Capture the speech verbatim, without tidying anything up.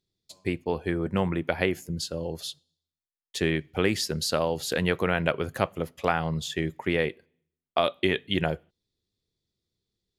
people who would normally behave themselves to police themselves, and you're going to end up with a couple of clowns who create, uh, you know,